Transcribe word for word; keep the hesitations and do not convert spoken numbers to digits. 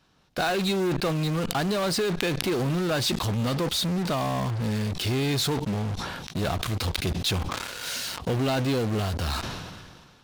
딸기우유떡님은 안녕하세요 백디. 오늘 날씨 겁나 덥습니다. 예, 계속 뭐 이제 앞으로 덥겠죠. 오블라디 오블라다.